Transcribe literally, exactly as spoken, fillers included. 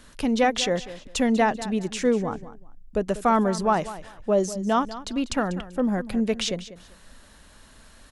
conjecture turned out to be the true one, but the farmer's wife was not to be turned from her conviction.